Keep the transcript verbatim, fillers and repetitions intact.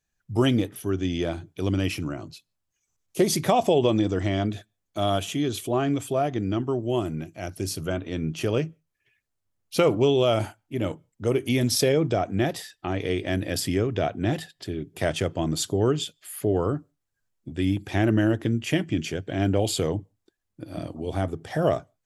bring it for the uh, elimination rounds. Casey Kaufhold, on the other hand, uh, she is flying the flag in number one at this event in Chile. So we'll, uh, you know, go to ianseo dot net, I A N S E O dot net, to catch up on the scores for the Pan American Championship. And also uh, we'll have the Para